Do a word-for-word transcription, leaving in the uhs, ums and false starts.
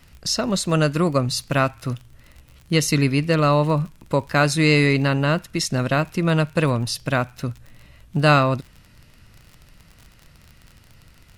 Samo smo na drugom spratu. Jesi li vidjela ovo? Pokazuje joj na natpis na vratima na prvom spratu. Da, od